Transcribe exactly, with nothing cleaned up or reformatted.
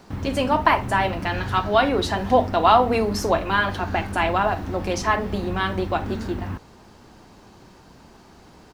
จริงๆก็แปลกใจเหมือนกันนะคะเพราะว่าอยู่ชั้นหกแต่ว่าวิวสวยมากนะคะแปลกใจว่าแบบโลเคชั่นดีมากดีกว่าที่คิดอะ